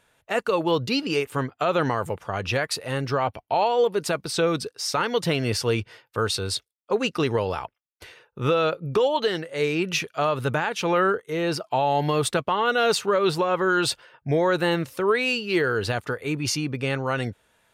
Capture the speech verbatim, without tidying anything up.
Echo will deviate from other Marvel projects and drop all of its episodes simultaneously versus a weekly rollout. The golden age of The Bachelor is almost upon us, Rose lovers. More than three years after A B C began running